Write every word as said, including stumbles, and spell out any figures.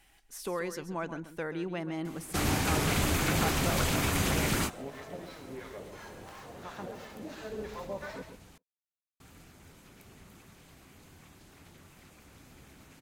stories of more than thirty women with similar outcomes.